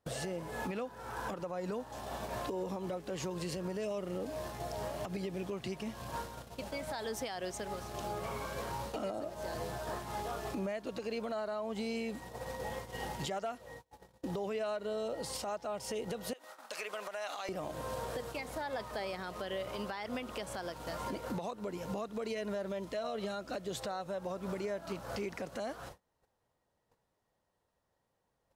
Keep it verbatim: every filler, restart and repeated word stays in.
से मिलो और दवाई लो। तो हम डॉक्टर अशोक जी से मिले और अभी ये बिल्कुल ठीक है। कितने सालों से आ रहे हो सर हॉस्पिटल? मैं तो तकरीबन आ रहा हूँ जी ज़्यादा दो हज़ार सात आठ से, जब से तकरीबन बनाया आ ही रहा हूँ। सर कैसा लगता है यहाँ पर, एनवायरनमेंट कैसा लगता है? नहीं, बहुत बढ़िया, बहुत बढ़िया एनवायरनमेंट है और यहाँ का जो स्टाफ है बहुत भी बढ़िया ट्रीट करता है।